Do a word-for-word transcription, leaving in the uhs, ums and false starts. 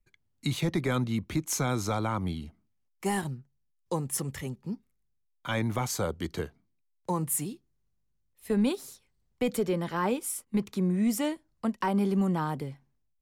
Ich hätte gern die Pizza Salami. Gern. Und zum Trinken? Ein Wasser, bitte. Und Sie? Für mich bitte den Reis mit Gemüse und eine Limonade.